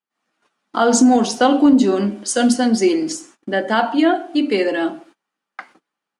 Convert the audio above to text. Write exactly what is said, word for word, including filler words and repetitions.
Els murs del conjunt són senzills, de tàpia i pedra.